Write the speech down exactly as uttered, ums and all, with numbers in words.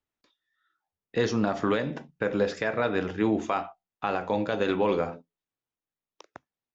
És un afluent per l'esquerra del riu Ufa, a la conca del Volga.